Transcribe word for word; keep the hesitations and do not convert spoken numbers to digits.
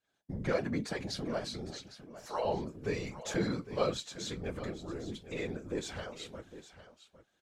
going to be taking some lessons from the two most significant rooms in this house.